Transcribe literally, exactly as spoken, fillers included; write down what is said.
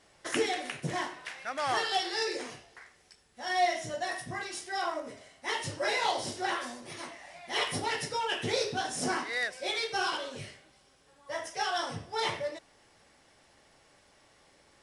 Come on. Hallelujah. Hey, so that's pretty strong. That's real strong. That's what's going to keep us. Yes. Anybody that's got a weapon